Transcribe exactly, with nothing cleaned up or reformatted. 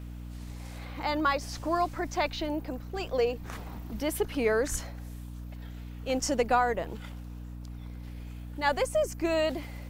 and my squirrel protection completely disappears into the garden. Now this is good